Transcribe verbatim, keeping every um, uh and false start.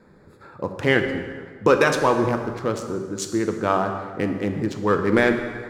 of parenting. But that's why we have to trust the, the Spirit of God and, and His Word. Amen.